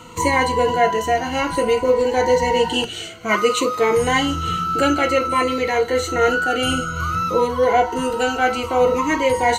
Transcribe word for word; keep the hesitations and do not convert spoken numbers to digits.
से आज गंगा दशहरा है। आप सभी को गंगा दशहरे की हार्दिक शुभकामनाएं। गंगा जल पानी में डालकर स्नान करें और आप गंगा जी का और महादेव का